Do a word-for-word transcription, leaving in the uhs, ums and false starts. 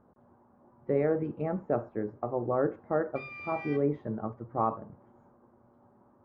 They are the ancestors of a large part of the population of the province.